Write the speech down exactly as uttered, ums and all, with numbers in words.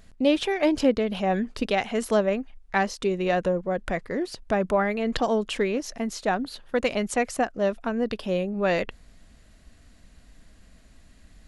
Nature intended him to get his living, as do the other woodpeckers, by boring into old trees and stumps for the insects that live on the decaying wood.